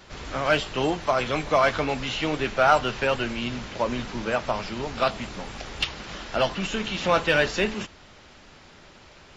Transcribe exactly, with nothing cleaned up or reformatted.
Un resto, par exemple, qui aurait comme ambition au départ de faire deux mille, trois mille couverts par jour, gratuitement. Alors tous ceux qui sont intéressés, tous